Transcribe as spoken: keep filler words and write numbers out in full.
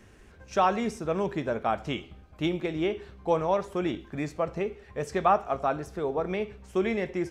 चालीस रनों की दरकार थी। टीम के लिए कॉनोर सुली क्रीज पर थे। इसके बाद अड़तालीसवें ओवर में सुली ने तीस